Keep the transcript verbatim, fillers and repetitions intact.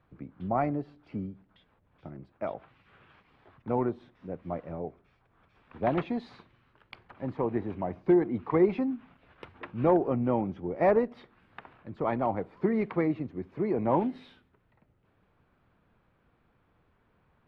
be minus T times L. Notice that my L vanishes, and so this is my third equation. No unknowns were added, and so I now have three equations with three unknowns.